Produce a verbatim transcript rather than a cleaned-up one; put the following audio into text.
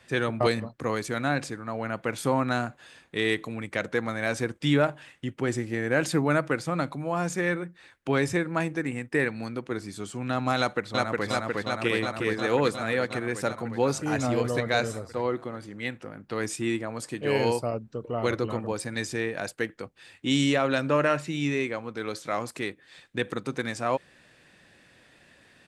Ser un buen profesional, ser una buena persona, eh, comunicarte de manera asertiva y pues en general ser buena persona. ¿Cómo vas a ser? Puedes ser más inteligente del mundo, pero si sos una mala persona, pues la persona que, que es de vos, nadie va a querer estar con vos, Sí, así nadie vos lo va a querer tengas todo hacer. el conocimiento. Entonces sí, digamos que yo Exacto, claro, concuerdo con claro. vos en ese aspecto. Y hablando ahora sí de, digamos, de los trabajos que de pronto tenés ahora.